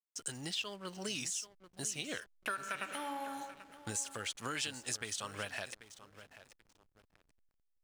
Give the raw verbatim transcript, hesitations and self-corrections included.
initial release is here. This first version is based on Red Hat